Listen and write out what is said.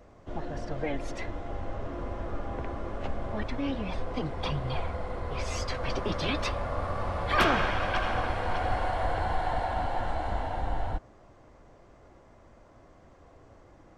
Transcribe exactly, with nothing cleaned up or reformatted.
Mach, was du willst. What were you thinking, you stupid idiot?